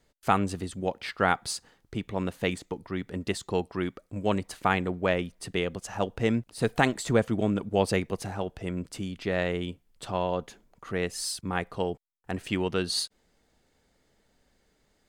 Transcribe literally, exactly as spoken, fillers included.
fans of his watch straps, people on the Facebook group and Discord group, wanted to find a way to be able to help him. So thanks to everyone that was able to help him, T J, Todd, Chris, Michael, and a few others.